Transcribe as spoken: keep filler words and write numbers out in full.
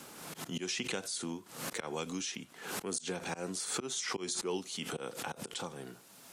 Yoshikatsu Kawaguchi was Japan's first-choice goalkeeper at the time.